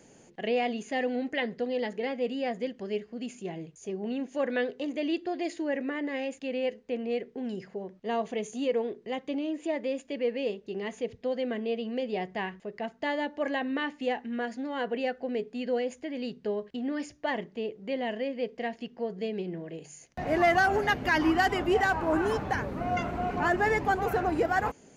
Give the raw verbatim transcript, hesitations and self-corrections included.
realizaron un plantón en las graderías del Poder Judicial. Según informan, el delito de su hermana es querer tener un hijo. La ofrecieron la tenencia de este bebé, quien aceptó de manera inmediata. Fue captada por la mafia, mas no habría cometido este delito y no es parte de la red de tráfico de menores. Él le da una calidad de vida bonita al bebé cuando se lo llevaron.